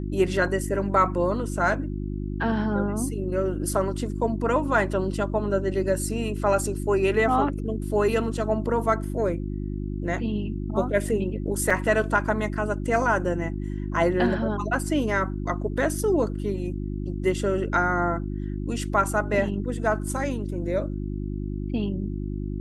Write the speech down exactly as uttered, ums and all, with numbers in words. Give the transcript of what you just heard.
e eles já desceram babando, sabe? Então, Aham. assim, eu só não tive como provar, então não tinha como da delegacia e falar assim, foi ele, e ela falou Nossa, que não foi, e eu não tinha como provar que foi, né? sim. Porque Nossa, assim, amiga. o certo era eu estar com a minha casa telada, né? Aí ele ainda vai Aham. falar assim, a, a culpa é sua que que deixou a, o espaço aberto para Sim, os gatos saírem, entendeu? sim.